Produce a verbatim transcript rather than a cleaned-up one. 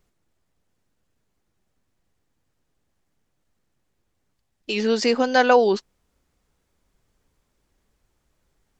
Y sus hijos no lo buscan.